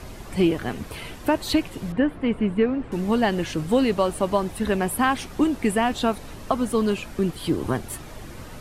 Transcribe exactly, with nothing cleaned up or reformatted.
Was schickt das Decision vom holländischen Volleyballverband für eine Message und Gesellschaft, aber besonders und Jugend?